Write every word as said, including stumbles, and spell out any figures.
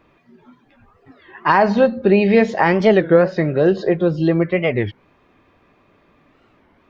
As with previous Angelica singles, it was limited edition.